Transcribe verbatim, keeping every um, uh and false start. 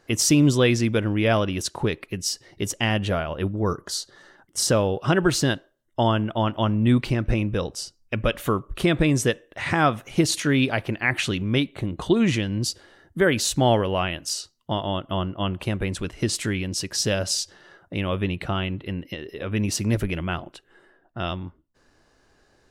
It seems lazy, but in reality, it's quick. It's it's agile. It works. So one hundred percent on on on new campaign builds. But for campaigns that have history, I can actually make conclusions. Very small reliance on on on campaigns with history and success, you know, of any kind, in of any significant amount. Um,